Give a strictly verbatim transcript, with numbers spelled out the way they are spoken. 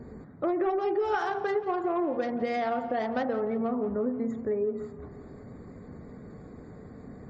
Oh my god, oh my god, I'm very for someone who went there. I was like, am I the only one who knows this place?